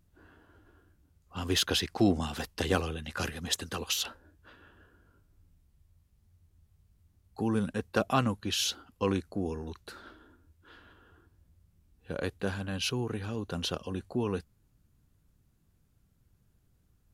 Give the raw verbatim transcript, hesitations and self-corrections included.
vaan viskasi kuumaa vettä jaloilleni karjamiesten talossa. Kuulin, että Anukis oli kuollut ja että hänen suuri hautansa oli kuollut